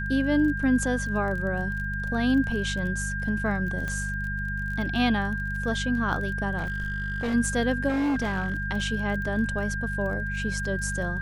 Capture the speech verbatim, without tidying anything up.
Even Princess Varvara, playing patience, confirmed this, and Anna, flushing hotly, got up. But instead of going down, as she had done twice before, she stood still.